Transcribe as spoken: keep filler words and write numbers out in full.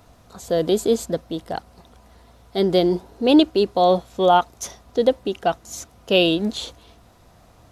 So this is the peacock. And then many people flocked to the peacock's cage